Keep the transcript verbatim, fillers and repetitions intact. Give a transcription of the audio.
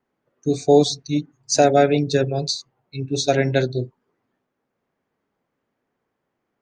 to force the surviving Germans into surrender though.